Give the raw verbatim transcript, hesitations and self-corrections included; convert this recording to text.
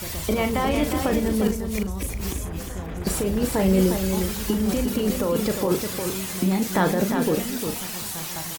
രണ്ടായിരത്തി പതിനൊന്നിൽ സെമി ഫൈനലിൽ ഇന്ത്യൻ ടീം തോറ്റപ്പോൾ ഞാൻ തകർന്നു പോയി.